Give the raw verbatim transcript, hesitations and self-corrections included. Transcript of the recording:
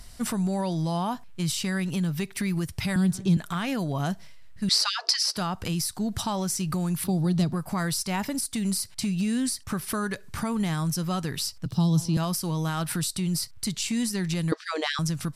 for Moral Law is sharing in a victory with parents in Iowa who sought to stop a school policy going forward that requires staff and students to use preferred pronouns of others. The policy also allowed for students to choose their gender pronouns and for